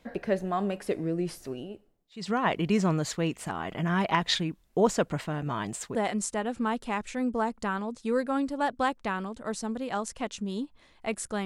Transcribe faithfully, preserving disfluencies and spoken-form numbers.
because mum makes it really sweet. She's right, it is on the sweet side, and I actually also prefer mine sweet. That instead of my capturing Black Donald, you were going to let Black Donald or somebody else catch me? Exclaimed